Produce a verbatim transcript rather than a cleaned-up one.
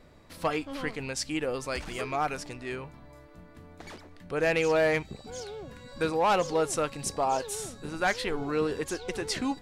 fight freaking mosquitoes like the Yamadas can do. But anyway, there's a lot of blood-sucking spots. This is actually a really, it's a, it's a two,